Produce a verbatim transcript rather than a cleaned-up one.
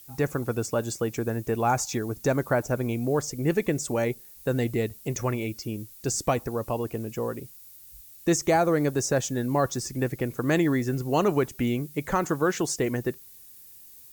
different for this legislature than it did last year, with Democrats having a more significant sway than they did in twenty eighteen, despite the Republican majority. This gathering of the session in March is significant for many reasons, one of which being a controversial statement that